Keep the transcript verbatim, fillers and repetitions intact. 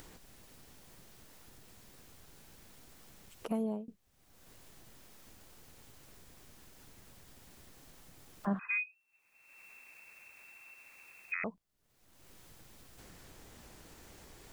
¿Qué hay ahí? Ah,